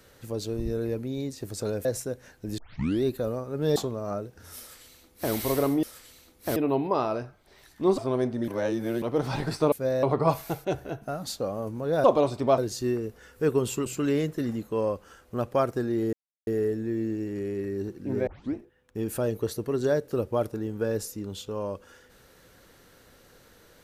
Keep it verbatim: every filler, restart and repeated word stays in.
ci faccio venire gli amici, faccio le feste, la discoteca, no? La mia personale. È un programmino che non ho male. Non so, sono ventimila euro per fare questa roba qua. Ah, non so, magari. No, però se ti parli. Sì. Io con consulente gli dico una parte li, li, li, li fai in questo progetto, la parte li investi, non so.